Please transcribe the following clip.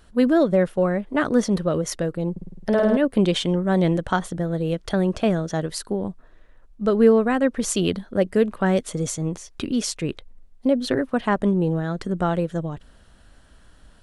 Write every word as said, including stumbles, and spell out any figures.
We will, therefore, not listen to what was spoken, and on no condition run in the possibility of telling tales out of school, but we will rather proceed, like good quiet citizens, to East Street, and observe what happened meanwhile to the body of the watch.